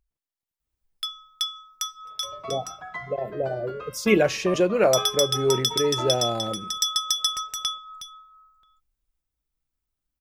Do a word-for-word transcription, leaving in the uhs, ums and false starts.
La, la, la, sì, la sceneggiatura l'ha proprio ripresa